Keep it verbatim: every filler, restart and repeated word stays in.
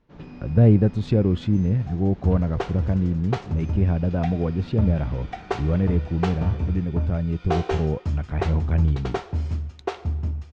Thaa ithatũ cia rũcinĩ nĩgũgũkorwo na gabura kanini na ikĩhanda thaa mũgwanja cia mĩaraho. Riũa nĩrĩkumĩra, ĩndĩ nĩgũtanyĩtwo gũkorwo na kaheho kanini.